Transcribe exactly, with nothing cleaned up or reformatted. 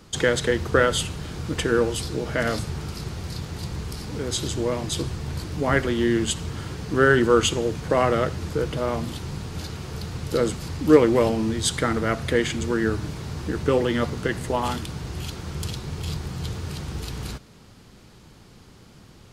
Cascade Crest materials will have this as well. It's a widely used, very versatile product that um, does really well in these kind of applications where you're you're building up a big fly.